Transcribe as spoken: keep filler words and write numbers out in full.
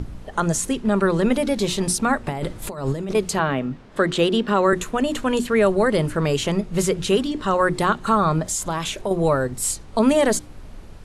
on the Sleep Number limited edition smart bed for a limited time. For J D Power twenty twenty-three award information, visit j d power dot com slash awards. Only at a